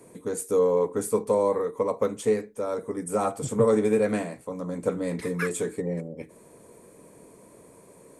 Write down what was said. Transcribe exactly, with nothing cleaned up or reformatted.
questo, questo Thor con la pancetta, alcolizzato, sembrava di vedere me fondamentalmente invece che...